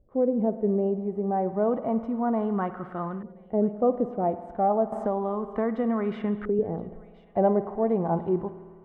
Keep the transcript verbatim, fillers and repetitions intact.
Recording has been made using my Rode N T one A microphone and Focusrite Scarlett Solo third generation preamp, and I'm recording on Able